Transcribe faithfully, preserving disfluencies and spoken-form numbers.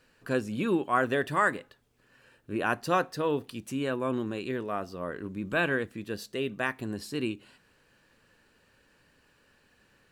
because you are their target. It would be better if you just stayed back in the city